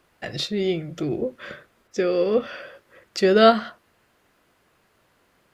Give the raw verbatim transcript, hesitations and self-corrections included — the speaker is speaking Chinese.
敢去印度，就觉得